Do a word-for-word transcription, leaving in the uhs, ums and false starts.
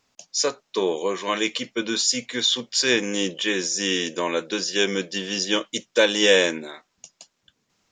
Satō rejoint l'équipe de Sekisutsu Niigata dans la deuxième division italienne.